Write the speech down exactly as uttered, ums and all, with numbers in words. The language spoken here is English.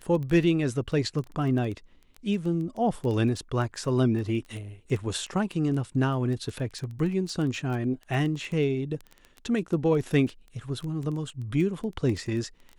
forbidding as the place looked by night, even awful in its black solemnity, it was striking enough now in its effects of brilliant sunshine and shade to make the boy think it was one of the most beautiful places